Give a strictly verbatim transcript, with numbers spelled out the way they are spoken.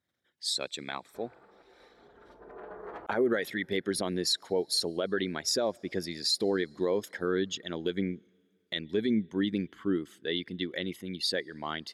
Such a mouthful. I would write three papers on this, quote, celebrity myself, because he's a story of growth, courage, and a living and living, breathing proof that you can do anything you set your mind to.